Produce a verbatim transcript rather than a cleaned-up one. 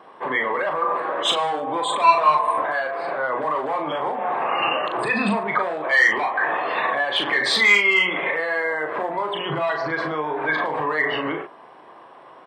or whatever. So we'll start off at uh, one oh one level. This is what we call a lock. As you can see, uh, for most of you guys, this will this configuration